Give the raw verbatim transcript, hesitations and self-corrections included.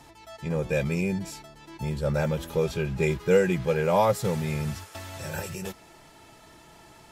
You know what that means? It means I'm that much closer to day thirty, but it also means that I get a